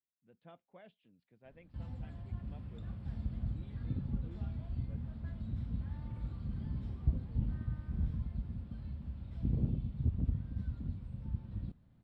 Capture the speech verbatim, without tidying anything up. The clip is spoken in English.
the tough questions, because I think sometimes we come up with easy solutions, but